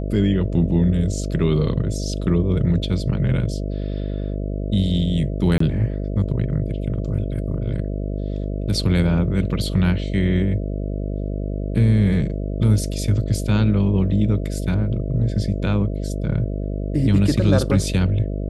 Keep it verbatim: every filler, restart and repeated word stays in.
Te digo, Pupún es crudo, es crudo de muchas maneras. Y duele, no te voy a mentir que no duele, duele. La soledad del personaje, eh, lo desquiciado que está, lo dolido que está, lo necesitado que está. ¿Y, y aún así lo despreciable.